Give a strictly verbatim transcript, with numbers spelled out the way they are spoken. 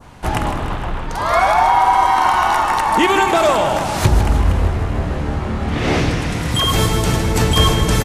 이분은 바로